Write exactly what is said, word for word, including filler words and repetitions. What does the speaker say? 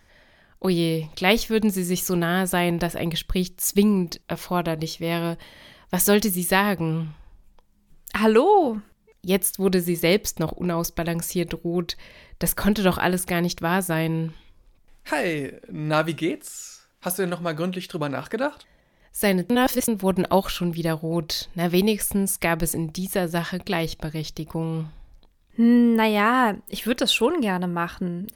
Oh je, gleich würden sie sich so nahe sein, dass ein Gespräch zwingend erforderlich wäre. Was sollte sie sagen? Hallo! Jetzt wurde sie selbst noch unausbalanciert rot. Das konnte doch alles gar nicht wahr sein. Hi, na, wie geht's? Hast du denn noch mal gründlich drüber nachgedacht? Seine Nerven wurden auch schon wieder rot. Na, wenigstens gab es in dieser Sache Gleichberechtigung. Hm, naja, ich würde das schon gerne machen.